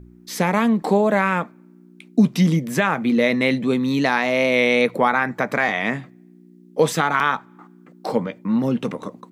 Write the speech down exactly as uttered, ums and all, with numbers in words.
sarà ancora utilizzabile nel duemilaquarantatré? O sarà, come molto